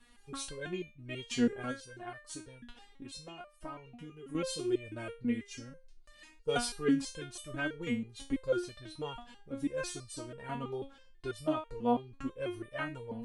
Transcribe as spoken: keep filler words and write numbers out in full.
So any nature as an accident is not found universally in that nature. Thus, for instance, to have wings, because it is not of the essence of an animal, does not belong to every animal.